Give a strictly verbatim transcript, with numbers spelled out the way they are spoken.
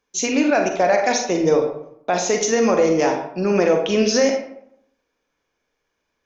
Domicili radicarà a Castelló, Passeig de Morella, número quinze,